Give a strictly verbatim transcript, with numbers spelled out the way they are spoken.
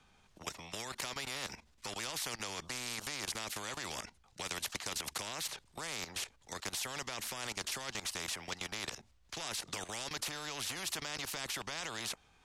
with more coming in. But we also know a B E V is not for everyone, whether it's because of cost, range, or concern about finding a charging station when you need it. Plus, the raw materials used to manufacture batteries